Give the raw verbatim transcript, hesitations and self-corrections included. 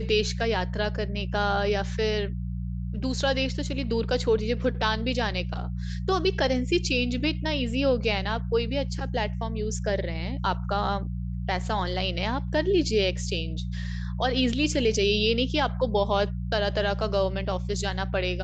देश का यात्रा करने का, या फिर दूसरा देश तो चलिए दूर का छोड़ दीजिए, भूटान भी जाने का। तो अभी करेंसी चेंज भी इतना इजी हो गया है ना, आप कोई भी अच्छा प्लेटफॉर्म यूज कर रहे हैं, आपका पैसा ऑनलाइन है, आप कर लीजिए एक्सचेंज और इजिली चले जाइए। ये नहीं कि आपको बहुत तरह तरह का गवर्नमेंट ऑफिस जाना पड़ेगा।